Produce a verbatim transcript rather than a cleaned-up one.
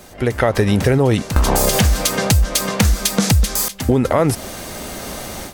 Plecate dintre noi. Un an